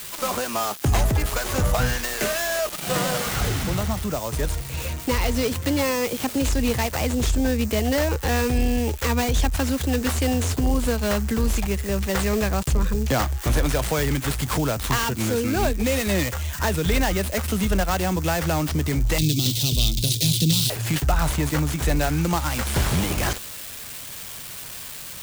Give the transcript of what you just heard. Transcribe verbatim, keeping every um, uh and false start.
Doch immer auf die Fresse fallen ist. Und was machst du daraus jetzt? Na, also ich bin ja, ich habe nicht so die Reibeisenstimme wie Dende, ähm, aber ich habe versucht, eine bisschen smoothere, bluesigere Version daraus zu machen. Ja, sonst hätten wir uns ja auch vorher hier mit Whisky Cola zuschütten müssen. Absolut. Nee, nee, nee, nee. Also Lena, jetzt exklusiv in der Radio Hamburg Live Lounge mit dem Dendemann-Cover. Das erste Mal. Viel Spaß, hier ist der Musiksender Nummer eins. Mega.